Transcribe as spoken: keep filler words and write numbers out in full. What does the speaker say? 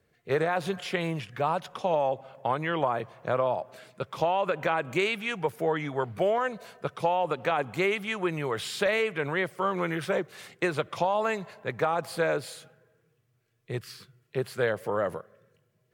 It hasn't changed God's call on your life at all. The call that God gave you before you were born, the call that God gave you when you were saved and reaffirmed when you're saved, is a calling that God says it's, it's there forever.